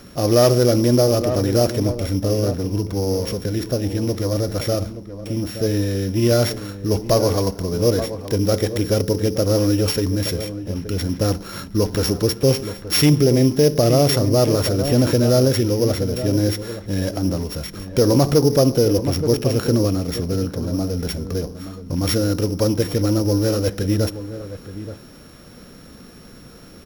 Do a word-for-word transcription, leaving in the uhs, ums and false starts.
hablar de la enmienda a la totalidad que hemos presentado desde el Grupo Socialista, diciendo que va a retrasar quince días los pagos a los proveedores. Tendrá que explicar por qué tardaron ellos seis meses en presentar los presupuestos, simplemente para salvar las elecciones generales y luego las elecciones eh, andaluzas. Pero lo más preocupante de los presupuestos es que no van a resolver el problema del desempleo. Lo más eh, preocupante es que van a volver a despedir a